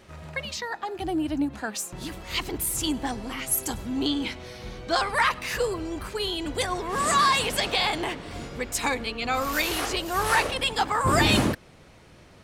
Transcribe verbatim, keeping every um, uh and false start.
Pretty sure I'm gonna need a new purse. You haven't seen the last of me. The Raccoon Queen will rise again, returning in a raging reckoning of rank.